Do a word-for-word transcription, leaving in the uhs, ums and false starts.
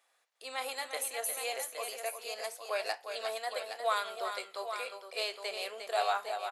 Imagínate si así eres ahorita aquí en la escuela, imagínate cuando te toque eh, tener un trabajo